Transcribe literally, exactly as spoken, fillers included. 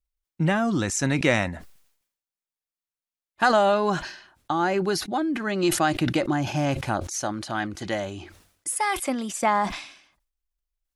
Now listen again. Hello. I was wondering if I could get my hair cut sometime today. Certainly, sir.